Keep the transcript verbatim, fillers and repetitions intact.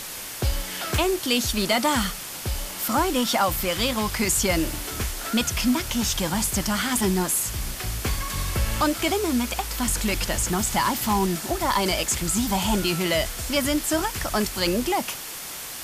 Endlich wieder da. Freu dich auf Ferrero-Küsschen mit knackig gerösteter Haselnuss. Und gewinne mit etwas Glück das neueste iPhone oder eine exklusive Handyhülle. Wir sind zurück und bringen Glück.